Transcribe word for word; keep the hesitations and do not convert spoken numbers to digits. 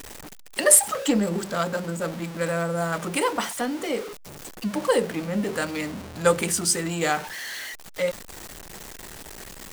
No sé por qué me gustaba tanto esa película, la verdad. Porque era bastante... un poco deprimente también lo que sucedía. Eh,